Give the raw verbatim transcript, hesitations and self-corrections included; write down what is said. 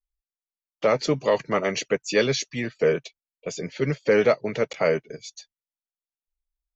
Dazu braucht man ein spezielles Spielfeld, das in fünf Felder unterteilt ist.